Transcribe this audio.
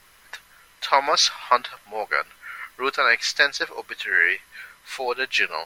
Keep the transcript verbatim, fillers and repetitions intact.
Thomas Hunt Morgan wrote an extensive obituary for the journal.